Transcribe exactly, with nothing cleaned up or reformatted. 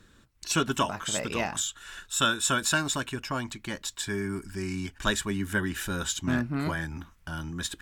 So the docks, it, the docks. Yeah. So so it sounds like you're trying to get to the place where you very first met mm-hmm. Gwen and Mister